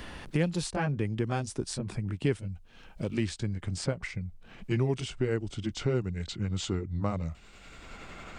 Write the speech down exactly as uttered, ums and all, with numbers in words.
The understanding demands that something be given, at least in the conception, in order to be able to determine it in a certain manner.